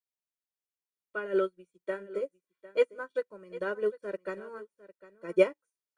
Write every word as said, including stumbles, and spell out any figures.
Para los visitantes, es más recomendable usar canoas, kayaks